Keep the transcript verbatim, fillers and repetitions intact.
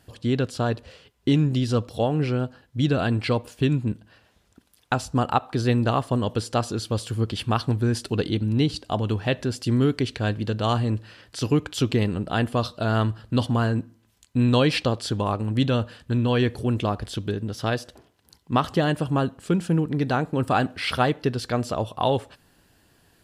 auch jederzeit in dieser Branche wieder einen Job finden. Erstmal abgesehen davon, ob es das ist, was du wirklich machen willst oder eben nicht, aber du hättest die Möglichkeit, wieder dahin zurückzugehen und einfach ähm, nochmal einen Neustart zu wagen und wieder eine neue Grundlage zu bilden. Das heißt, mach dir einfach mal fünf Minuten Gedanken und vor allem schreib dir das Ganze auch auf.